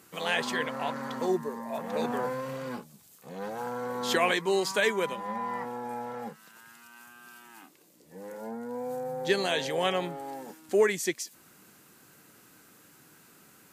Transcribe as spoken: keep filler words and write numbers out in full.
Last year in October, October. Charlie Bull, stay with them. Generalize, you want them forty-six.